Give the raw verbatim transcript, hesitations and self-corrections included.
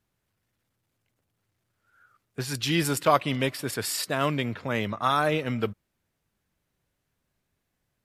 This is Jesus talking, makes this astounding claim. I am the